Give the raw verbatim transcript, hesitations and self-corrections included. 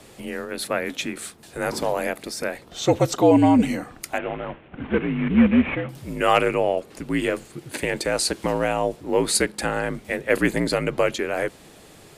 here as fire chief, and that's all I have to say. So what's going on here? I don't know. Is it a union issue? Not at all. We have fantastic morale, low sick time, and everything's under budget. I